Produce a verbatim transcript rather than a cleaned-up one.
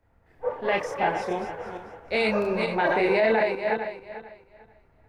la expansión en materia de la